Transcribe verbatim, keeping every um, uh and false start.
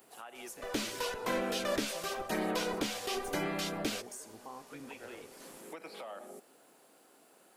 Tidy it. With a star.